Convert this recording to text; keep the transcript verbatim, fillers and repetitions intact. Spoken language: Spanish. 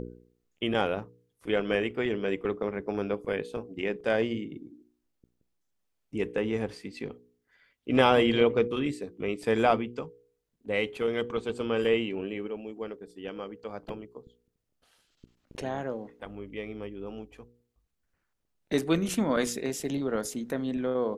Y nada, fui al médico y el médico lo que me recomendó fue eso, dieta y, dieta y ejercicio. Y nada, y lo que tú dices, me hice el hábito. De hecho, en el proceso me leí un libro muy bueno que se llama Hábitos Atómicos. Claro. Está muy bien y me ayudó mucho. Es buenísimo es, ese libro, sí, también lo,